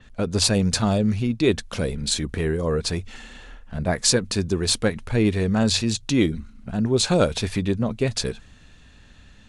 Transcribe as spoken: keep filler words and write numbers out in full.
At the same time, he did claim superiority, and accepted the respect paid him as his due, and was hurt if he did not get it.